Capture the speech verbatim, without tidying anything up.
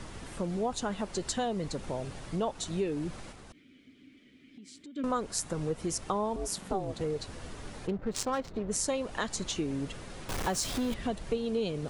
from what I have determined upon, not you." He stood amongst them with his arms folded, in precisely the same attitude as he had been in